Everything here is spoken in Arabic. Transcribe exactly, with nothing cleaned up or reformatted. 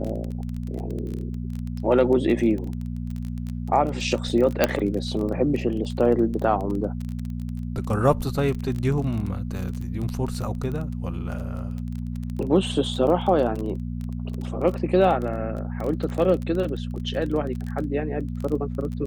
يعني ولا جزء فيهم. اعرف الشخصيات اخري بس ما بحبش الستايل بتاعهم ده. جربت طيب تديهم تديهم فرصة او كده ولا؟ بص الصراحة يعني اتفرجت كده على حاولت اتفرج كده بس كنتش قاعد لوحدي، كان حد يعني قاعد بيتفرج، انا اتفرجت